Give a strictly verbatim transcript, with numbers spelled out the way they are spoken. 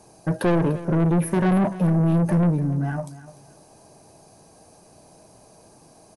I predatori proliferano e aumentano di numero.